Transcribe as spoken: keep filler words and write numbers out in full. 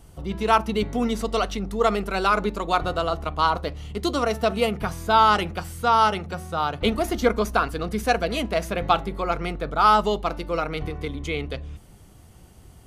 di tirarti dei pugni sotto la cintura mentre l'arbitro guarda dall'altra parte e tu dovrai star lì a incassare, incassare, incassare. E in queste circostanze non ti serve a niente essere particolarmente bravo, particolarmente intelligente.